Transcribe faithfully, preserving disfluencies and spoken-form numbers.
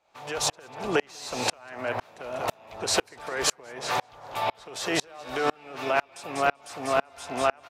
just at least some time at uh, Pacific Raceways. So she's out doing the laps and laps and laps and laps.